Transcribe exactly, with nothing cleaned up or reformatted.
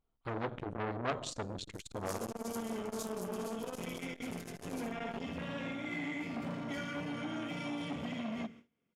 Thank you very much, said Mister Sawyer.